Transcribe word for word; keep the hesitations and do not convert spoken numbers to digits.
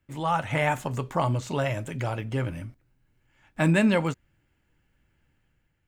Lot half of the promised land that God had given him. And then there was